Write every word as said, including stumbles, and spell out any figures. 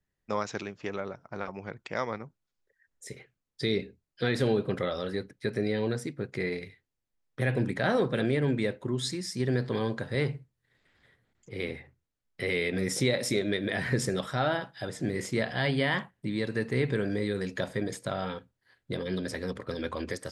no va a serle infiel a la, a la mujer que ama, ¿no? Sí, sí. No, y son muy controladores. Yo, yo tenía una así porque era complicado. Para mí era un vía crucis irme a tomar un café. Eh, eh, me decía, sí, me, me- se enojaba, a veces me decía, ah, ya, diviértete, pero en medio del café me estaba llamando, me sacando porque no me contestas.